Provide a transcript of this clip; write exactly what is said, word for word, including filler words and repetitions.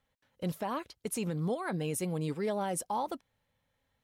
In fact, it's even more amazing when you realize all the